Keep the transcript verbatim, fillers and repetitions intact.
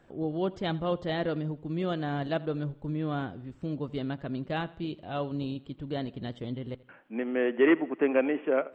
wowote ambao tayari wamehukumiwa na labda wamehukumiwa vifungo vya miaka mingapi au ni kitu gani kinachoendelea? Nimejaribu kutenganisha